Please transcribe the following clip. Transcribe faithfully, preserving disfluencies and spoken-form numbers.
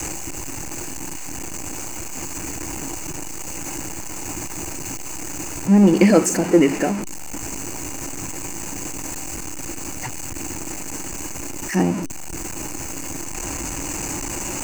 何を使ってですか？はい。